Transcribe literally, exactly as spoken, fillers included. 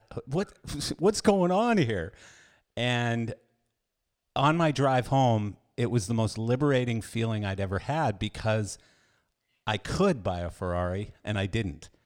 what what's going on here? And on my drive home, it was the most liberating feeling I'd ever had because I could buy a Ferrari and I didn't.